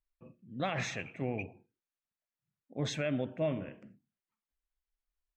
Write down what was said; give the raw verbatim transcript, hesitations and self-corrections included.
naše tu u svemu tome.